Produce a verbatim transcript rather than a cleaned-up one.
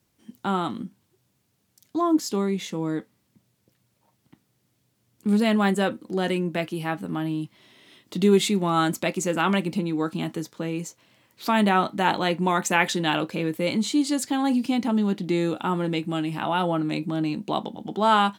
Um, long story short, Roseanne winds up letting Becky have the money to do what she wants. Becky says, I'm going to continue working at this place. Find out that, like, Mark's actually not okay with it. And she's just kind of like, you can't tell me what to do. I'm going to make money how I want to make money, blah, blah, blah, blah, blah.